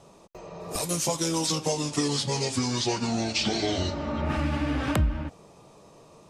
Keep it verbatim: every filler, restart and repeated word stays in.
I've been fucking hoes and popping pills, man, I feel it's like a rock star.